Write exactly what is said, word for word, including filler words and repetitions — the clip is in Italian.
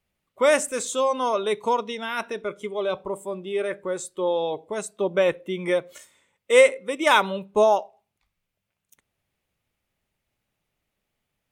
Queste sono le coordinate per chi vuole approfondire questo, questo betting e vediamo un po'